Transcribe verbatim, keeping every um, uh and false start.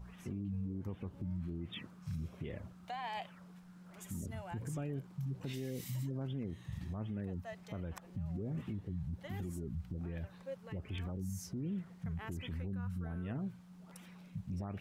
i po prostu mówić nie. No, to chyba jest w zasadzie najważniejsze. Ważne jest stawiać sobie i to drugie sobie jakieś warunki, jakieś wyzwania. Warto